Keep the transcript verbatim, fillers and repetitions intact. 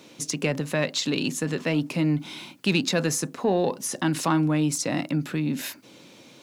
together virtually so that they can give each other support and find ways to improve.